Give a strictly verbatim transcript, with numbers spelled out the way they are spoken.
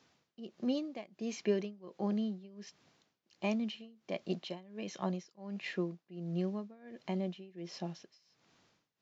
it means that this building will only use energy that it generates on its own through renewable energy resources